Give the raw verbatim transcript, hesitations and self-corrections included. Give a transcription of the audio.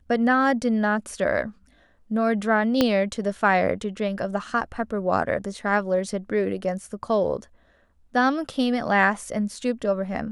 But Na did not stir, nor draw near to the fire to drink of the hot pepper water the travelers had brewed against the cold. Thumb came at last and stooped over him.